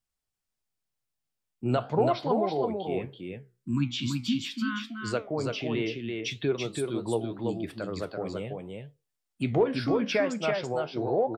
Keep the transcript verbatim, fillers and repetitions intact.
На прошлом, На прошлом уроке, уроке мы частично, частично закончили четырнадцатую главу книги Второзакония, и большую, и большую часть, часть нашего урока